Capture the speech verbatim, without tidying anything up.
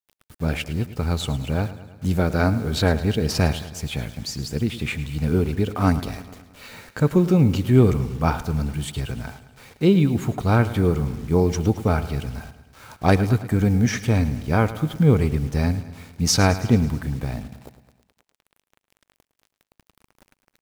başlayıp daha sonra divadan özel bir eser seçerdim sizlere. İşte şimdi yine öyle bir an geldi. Kapıldım gidiyorum bahtımın rüzgarına. Ey ufuklar diyorum, yolculuk var yarına. Ayrılık görünmüşken yar tutmuyor elimden, misafirim bugün ben.